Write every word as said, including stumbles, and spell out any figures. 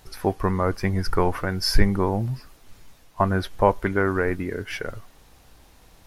for promoting his girlfriend's singles on his popular radio show.